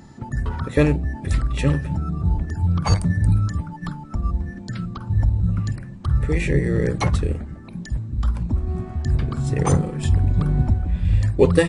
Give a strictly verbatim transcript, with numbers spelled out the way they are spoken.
I can, I can jump. Pretty sure you're able to. Zero. What the